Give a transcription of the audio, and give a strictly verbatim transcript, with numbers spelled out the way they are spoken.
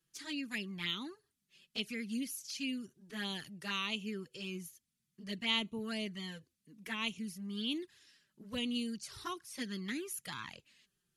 tell you right now, if you're used to the guy who is the bad boy, the guy who's mean, when you talk to the nice guy,